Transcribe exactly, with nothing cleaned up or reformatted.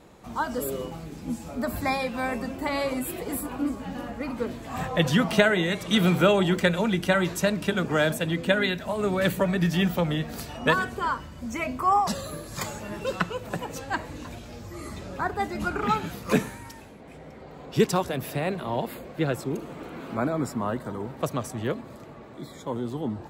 Oh, the, the flavor, the taste is really good. And you carry it, even though you can only carry ten kilograms, and you carry it all the way from Medellin for me. Marta, llegó. Marta, llegó ron. Hier taucht ein Fan auf. Wie heißt du? Mein Name ist Mike, hallo. Was machst du hier? Ich schaue hier so rum.